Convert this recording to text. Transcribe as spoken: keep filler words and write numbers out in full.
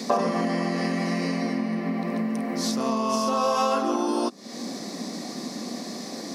Salut.